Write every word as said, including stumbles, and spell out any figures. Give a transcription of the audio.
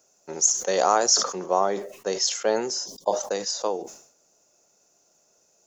Their eyes convey the strength of their soul.